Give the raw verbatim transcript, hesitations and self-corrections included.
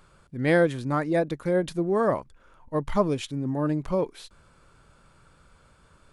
The marriage was not yet declared to the world, or published in the Morning Post.